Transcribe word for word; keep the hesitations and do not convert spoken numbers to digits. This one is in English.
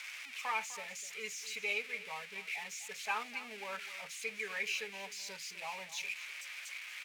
process is today regarded as the founding work of figurational sociology.